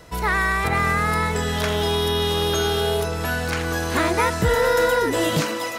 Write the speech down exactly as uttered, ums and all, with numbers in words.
사랑이 하나뿐인